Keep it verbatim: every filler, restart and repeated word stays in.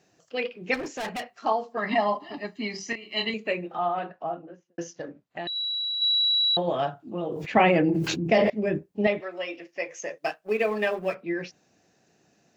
Please give us a call for help if you see anything odd on the system. And we'll, uh, we'll try and get with Neighborly to fix it, but we don't know what you're